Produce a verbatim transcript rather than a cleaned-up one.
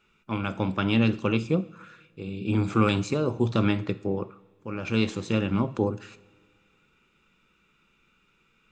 a una compañera del colegio, eh, influenciado justamente por, por las redes sociales, ¿no? Por